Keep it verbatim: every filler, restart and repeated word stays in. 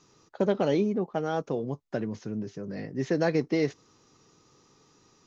だからいいのかなと思ったりもするんですよね。実際投げて、